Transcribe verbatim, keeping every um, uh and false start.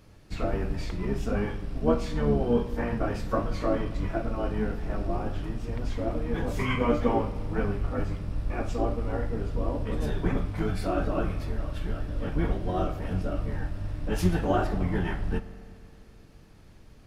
Australia this year. So what's your fan base from Australia? Do you have an idea of how large it is in Australia? Like, have you guys gone really crazy outside of America as well? It's a, we have a good sized audience here in Australia. Like, we have a lot of fans out here. And it seems like the last couple of years, they,